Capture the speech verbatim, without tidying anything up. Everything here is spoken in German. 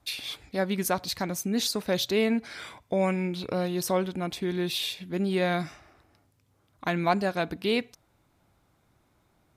ja, wie gesagt, ich kann das nicht so verstehen und äh, ihr solltet natürlich, wenn ihr einem Wanderer begebt,